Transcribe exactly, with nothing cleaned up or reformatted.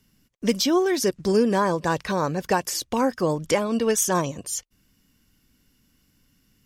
The jewelers at Blue Nile dot com have got sparkle down to a science